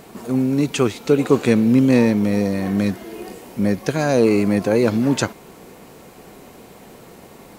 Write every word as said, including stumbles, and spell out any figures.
Un hecho histórico que a mí me, me, me, me trae y me traía muchas